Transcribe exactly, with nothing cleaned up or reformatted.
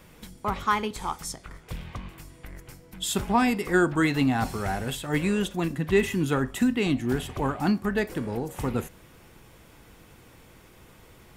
or highly toxic. Supplied air-breathing apparatus are used when conditions are too dangerous or unpredictable for the